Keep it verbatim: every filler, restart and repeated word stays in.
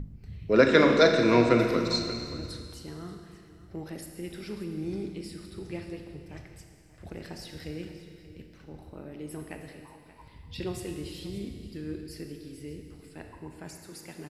ولكن انا متاكد انهم فيلم كويس. Vont rester toujours unis et surtout garder le contact pour les rassurer et pour les encadrer. J'ai lancé le défi de se déguiser pour qu'on fasse tous carnaval.